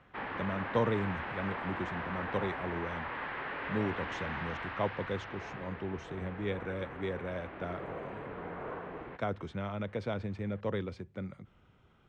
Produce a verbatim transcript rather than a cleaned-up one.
tämän torin ja nykyisin tämän torialueen muutoksen. Myöskin kauppakeskus on tullut siihen viereen, viereen että käytkö sinä aina kesäisin siinä torilla sitten